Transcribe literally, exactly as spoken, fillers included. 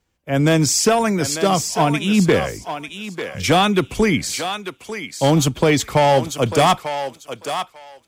and then selling the stuff selling on, the eBay. stuff on eBay. John DePleece, John DePleece owns a place called, owns a place Adopt, called Adopt